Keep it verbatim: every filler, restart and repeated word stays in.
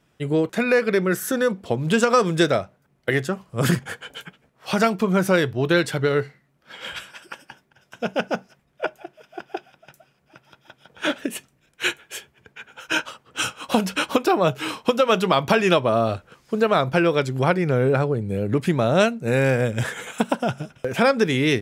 이거 텔레그램을 쓰는 범죄자가 문제다. 알겠죠? 화장품 회사의 모델 차별. 혼자, 혼자만 혼자만 좀 안 팔리나 봐. 혼자만 안 팔려가지고 할인을 하고 있네요. 루피만. 예. 사람들이